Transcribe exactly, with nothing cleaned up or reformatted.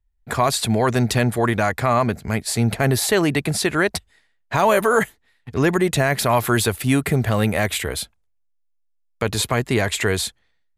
Costs more than ten forty dot com. It might seem kind of silly to consider it. However, Liberty Tax offers a few compelling extras. But despite the extras,